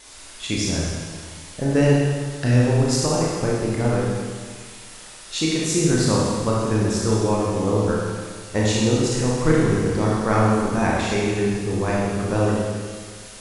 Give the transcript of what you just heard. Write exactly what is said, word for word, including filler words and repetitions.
she said, and then I have always thought it quite becoming. She could see herself reflected in the still water below her, and she noticed how prettily the dark brown of her back shaded into the white of her belly.